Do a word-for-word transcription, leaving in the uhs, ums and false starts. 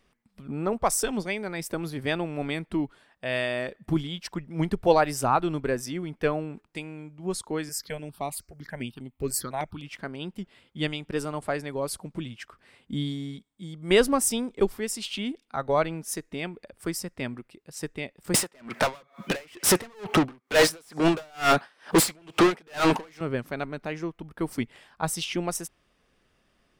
não passamos ainda, né? Estamos vivendo um momento é, político muito polarizado no Brasil, então tem duas coisas que eu não faço publicamente, é me posicionar politicamente e a minha empresa não faz negócio com político. E, e mesmo assim, eu fui assistir agora em setembro, foi setembro, setembro foi setembro, tava pré, setembro ou outubro, prestes da segunda, o segundo turno que deram no começo de novembro, foi na metade de outubro que eu fui assistir uma sessão